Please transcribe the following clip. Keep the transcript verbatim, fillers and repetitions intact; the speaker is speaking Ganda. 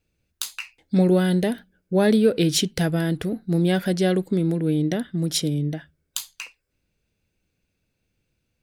Mu Rwanda waliyo ekittabantu mu myaka gya lukumi mu lwenda mu kyenda.